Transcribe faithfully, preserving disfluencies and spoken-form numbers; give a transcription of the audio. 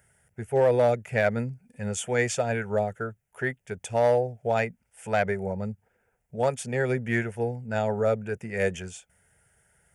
Before a log cabin, in a sway-sided rocker, creaked a tall, white, flabby woman, once nearly beautiful, now rubbed at the edges.